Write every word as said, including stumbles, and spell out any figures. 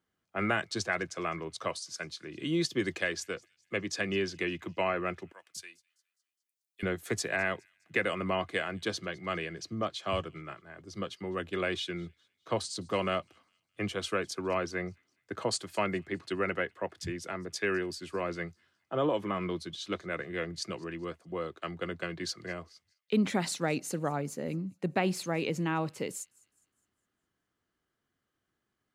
And that just added to landlords' costs, essentially. It used to be the case that maybe ten years ago, you could buy a rental property, you know, fit it out, get it on the market and just make money. And it's much harder than that now. There's much more regulation. Costs have gone up. Interest rates are rising. The cost of finding people to renovate properties and materials is rising. And a lot of landlords are just looking at it and going, it's not really worth the work. I'm going to go and do something else. Interest rates are rising. The base rate is now at its